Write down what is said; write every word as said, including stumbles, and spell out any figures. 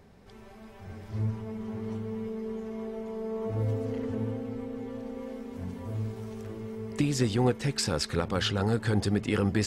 Diese junge Texas-Klapperschlange könnte mit ihrem Biss